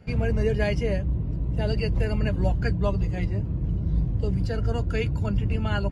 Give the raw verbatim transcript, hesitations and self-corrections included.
મારી નજર જાય છે ત્યાં લગી અત્યારે મને બ્લોક જ બ્લોક દેખાય છે. તો વિચાર કરો કઈ ક્વોન્ટિટીમાં આ